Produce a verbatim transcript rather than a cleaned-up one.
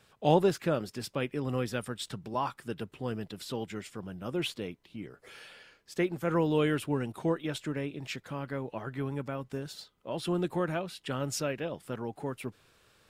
All this comes despite Illinois' efforts to block the deployment of soldiers from another state here. State and federal lawyers were in court yesterday in Chicago arguing about this. Also in the courthouse, John Seidel, federal courts reporter.